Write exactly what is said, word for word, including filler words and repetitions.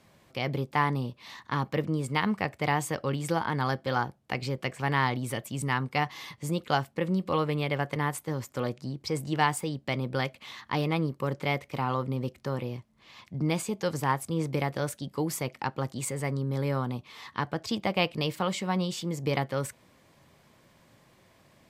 Británii. A první známka, která se olízla a nalepila, takže takzvaná lízací známka, vznikla v první polovině devatenáctého století, přezdívá se jí Penny Black a je na ní portrét královny Viktorie. Dnes je to vzácný sběratelský kousek a platí se za ní miliony a patří také k nejfalšovanějším sběratelským